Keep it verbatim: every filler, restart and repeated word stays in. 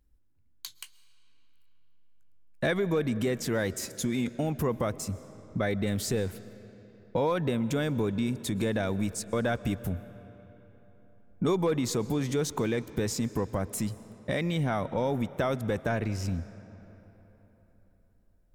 Everybody get right to im own property by themselves or dem join body together with other people. Nobody suppose just collect person property anyhow or without better reason.